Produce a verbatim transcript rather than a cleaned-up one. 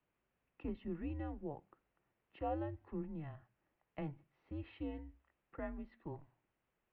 Casuarina Walk, Jalan Kurnia, and Xishan Primary School.